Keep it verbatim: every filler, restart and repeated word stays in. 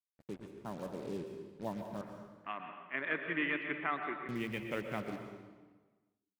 I think it's talent level eight, long term. Um, and it's going to be against good talent, so it's going to be against better talent.